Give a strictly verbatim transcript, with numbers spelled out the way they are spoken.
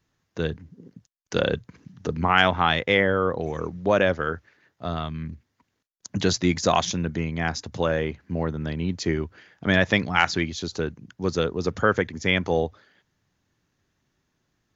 the the the mile high air or whatever, um, just the exhaustion of being asked to play more than they need to. I mean, I think last week it's just a was a was a perfect example.